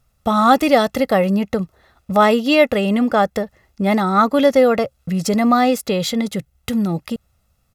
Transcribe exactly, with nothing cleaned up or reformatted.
പാതിരാത്രി കഴിഞ്ഞിട്ടും വൈകിയ ട്രെയിനും കാത്ത് ഞാൻ ആകുലതയോടെ വിജനമായ സ്റ്റേഷനു ചുറ്റും നോക്കി.